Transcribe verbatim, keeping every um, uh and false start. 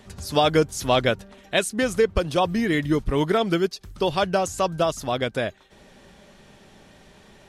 ਸਵਾਗਤ ਸਵਾਗਤ S B S ਦੇ ਪੰਜਾਬੀ ਰੇਡੀਓ ਪ੍ਰੋਗਰਾਮ ਦੇ ਵਿੱਚ ਤੁਹਾਡਾ ਸਭ ਦਾ ਸਵਾਗਤ ਹੈ।